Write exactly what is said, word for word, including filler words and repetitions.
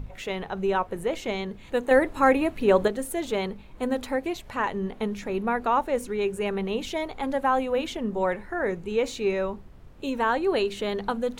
of the opposition, the third party appealed the decision, and the Turkish Patent and Trademark Office Reexamination and Evaluation Board heard the issue. Evaluation of the